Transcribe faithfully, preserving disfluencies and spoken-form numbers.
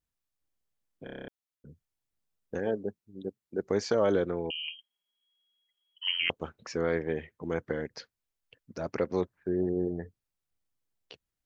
É, é, de- de- depois você olha no mapa que você vai ver como é perto. Dá pra você